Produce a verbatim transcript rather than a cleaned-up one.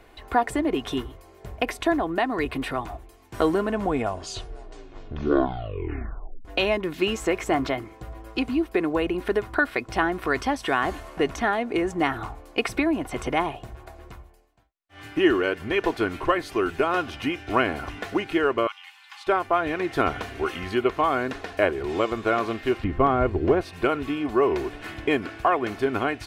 proximity key, external memory control, aluminum wheels, and V six engine. If you've been waiting for the perfect time for a test drive, the time is now. Experience it today. Here at Napleton Chrysler Dodge Jeep Ram, we care about you. Stop by anytime. We're easy to find at eleven thousand fifty-five West Dundee Road in Arlington Heights.